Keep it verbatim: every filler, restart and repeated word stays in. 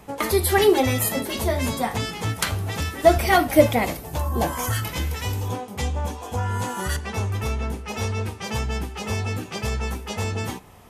After twenty minutes, the pizza is done. Look how good that looks.